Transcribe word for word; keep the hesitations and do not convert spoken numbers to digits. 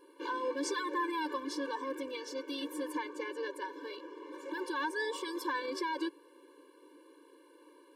呃，我们是澳大利亚公司，然后今年是第一次参加这个展会，我们主要是宣传一下就。